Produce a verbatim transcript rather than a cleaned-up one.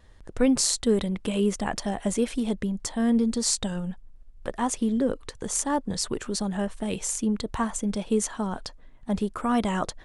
The prince stood and gazed at her as if he had been turned into stone, but as he looked, the sadness which was on her face seemed to pass into his heart, and he cried out,